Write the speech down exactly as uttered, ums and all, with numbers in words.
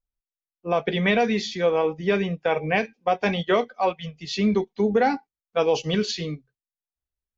La primera edició del Dia d'Internet va tenir lloc el vint-i-cinc d'octubre de dos mil cinc.